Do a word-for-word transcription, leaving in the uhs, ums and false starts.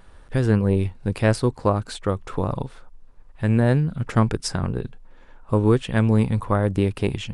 Presently the castle clock struck twelve, and then a trumpet sounded, of which Emily inquired the occasion.